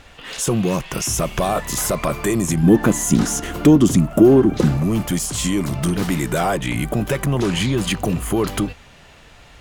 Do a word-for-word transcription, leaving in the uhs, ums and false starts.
São botas, sapatos, sapatênis e mocassins, todos em couro com muito estilo, durabilidade e com tecnologias de conforto